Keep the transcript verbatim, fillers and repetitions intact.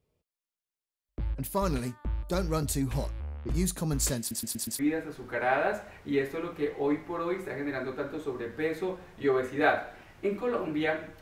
And finally, don't run too hot, but use common sense. Bebidas azucaradas, y esto es lo que hoy por hoy está generando tanto sobrepeso y obesidad. En Colombia